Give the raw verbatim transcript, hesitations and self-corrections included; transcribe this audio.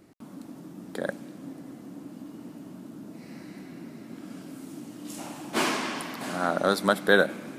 Okay. Ah, that was much better.